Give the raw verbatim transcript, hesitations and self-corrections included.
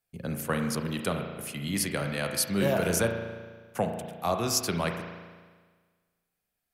and friends? I mean, you've done it a few years ago now, this move, yeah. but has that prompted others to make the